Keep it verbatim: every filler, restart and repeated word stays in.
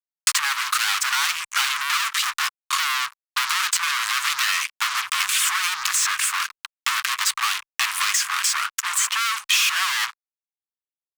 traveling crowds. And I, I know people who will go to Taylor's every day, but would be afraid to set foot in the People's Pint, and vice versa. It's true. Cheryl